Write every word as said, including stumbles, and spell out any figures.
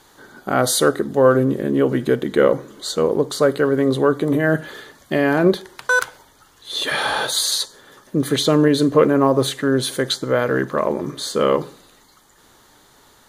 uh, circuit board, and, and you'll be good to go. So it looks like everything's working here, and yes! And for some reason putting in all the screws fixed the battery problem. So